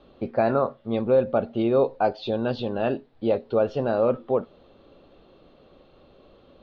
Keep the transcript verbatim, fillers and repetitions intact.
Mexicano, miembro del Partido Acción Nacional y actual senador por